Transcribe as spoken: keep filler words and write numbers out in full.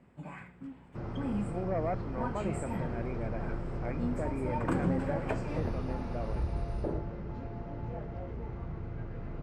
Muga bat normalizatzen ari gara, agintarien esanetan ez omen dago.